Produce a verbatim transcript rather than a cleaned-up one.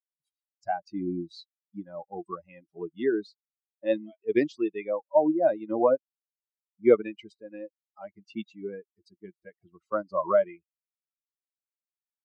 tattoos, you know, over a handful of years. And eventually they go, oh, yeah, you know what? You have an interest in it. I can teach you it. It's a good fit because we're friends already.